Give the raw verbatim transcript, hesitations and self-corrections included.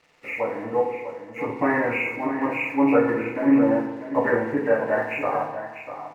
What angle? So the plan is, once, once I get this thing there, I'll be able to hit that back stop, back stop.